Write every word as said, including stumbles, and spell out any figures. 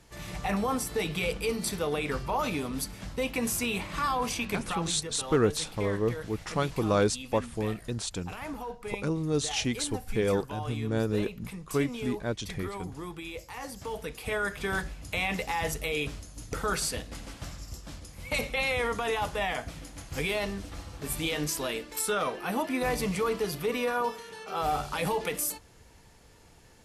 And once they get into the later volumes, they can see how she can probably develop spirits, however, were tranquilized but for an instant, for Eleanor's cheeks were pale and her manner greatly agitated. To grow Ruby as both a character and as a person. Hey, hey everybody out there! Again, it's the End Slate. So, I hope you guys enjoyed this video. Uh, I hope it's